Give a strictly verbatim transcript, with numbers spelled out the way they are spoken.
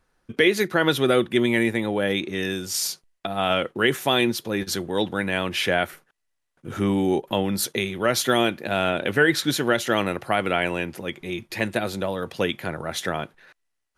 The basic premise, without giving anything away, is uh, Ralph Fiennes plays a world-renowned chef who owns a restaurant, uh, a very exclusive restaurant on a private island, like a ten thousand dollars a plate kind of restaurant.